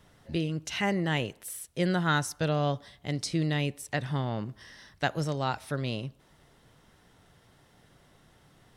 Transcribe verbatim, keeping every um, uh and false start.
Being ten nights in the hospital and two nights at home, that was a lot for me.